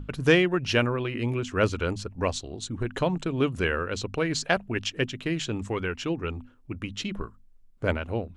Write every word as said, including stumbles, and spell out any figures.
but they were generally English residents at Brussels who had come to live there as a place at which education for their children would be cheaper than at home.